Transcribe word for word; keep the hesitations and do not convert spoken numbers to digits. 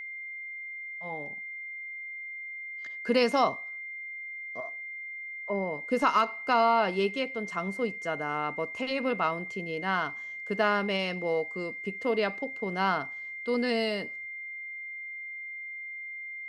어. 그래서 어 어 그래서 아까 얘기했던 장소 있잖아. 뭐 테이블 마운틴이나 그다음에 뭐 그 빅토리아 폭포나 또는